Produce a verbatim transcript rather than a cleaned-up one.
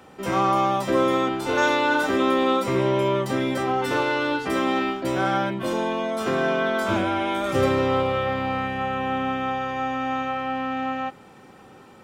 Power and the glory are yours now and forever.